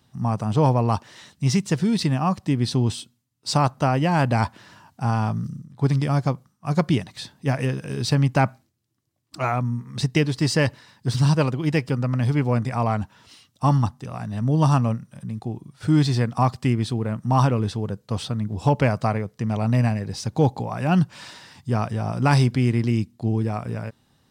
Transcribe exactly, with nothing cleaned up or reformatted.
maataan sohvalla, niin sitten se fyysinen aktiivisuus saattaa jäädä ähm, kuitenkin aika, aika pieneksi. Ja, ja se mitä, ähm, sitten tietysti se, jos ajatellaan, että kun itsekin on tämmöinen hyvinvointialan ammattilainen, ja mullahan on niin kuin fyysisen aktiivisuuden mahdollisuudet tuossa niin kuin hopeatarjottimella nenän edessä koko ajan, ja, ja lähipiiri liikkuu, ja, ja